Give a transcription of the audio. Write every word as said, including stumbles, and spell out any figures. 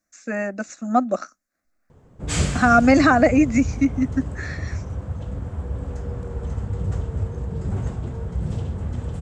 بس بس في المطبخ. هعملها على ايدي.